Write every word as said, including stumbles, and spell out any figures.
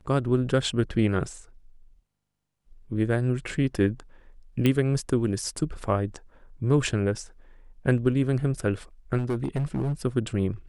God will judge between us. We then retreated, leaving Mister Willis stupefied, motionless, and believing himself under the influence of a dream.